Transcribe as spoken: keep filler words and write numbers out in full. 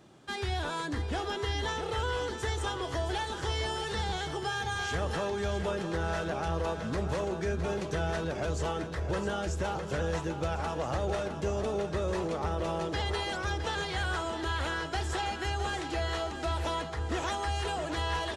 شخوا يومنا العرب من فوق بنت الحصان والناس تاخذ بعضها والدروب وعران